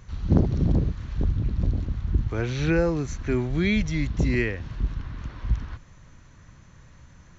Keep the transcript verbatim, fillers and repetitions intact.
пожалуйста выйдите